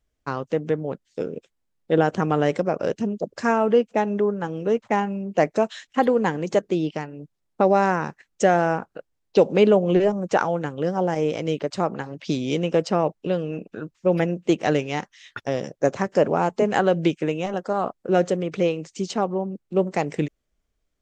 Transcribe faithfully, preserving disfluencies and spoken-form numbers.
ขาวเต็มไปหมดเออเวลาทำอะไรก็แบบเออทำกับข้าวด้วยกันดูหนังด้วยกันแต่ก็ถ้าดูหนังนี่จะตีกันเพราะว่าจะจบไม่ลงเรื่องจะเอาหนังเรื่องอะไรอันนี้ก็ชอบหนังผีอันนี้ก็ชอบเรื่องโรแมนติกอะไรเงี้ยเออแต่ถ้าเกิดว่าเต้นอาราบิกอะไรเงี้ยแล้วก็เราจะมีเพลงที่ชอบร่วมร่วมกันคือ